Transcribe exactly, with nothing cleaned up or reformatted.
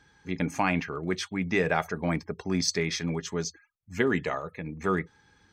if you can find her, which we did after going to the police station, which was very dark and very